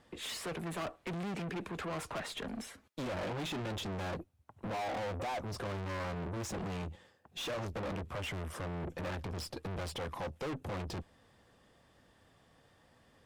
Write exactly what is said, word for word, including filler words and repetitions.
which sort of is leading people to ask questions. Yeah, and we should mention that while all of that was going on recently, Shell has been under pressure from an activist investor called Third Point to